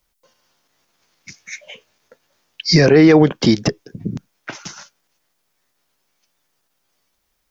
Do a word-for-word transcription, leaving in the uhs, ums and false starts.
Yerra-yawen-t-id.